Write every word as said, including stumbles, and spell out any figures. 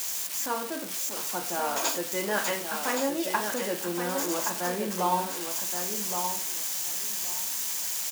So I wanted to book for the the dinner, and uh, finally after the dinner, it was a very long, it was a very long.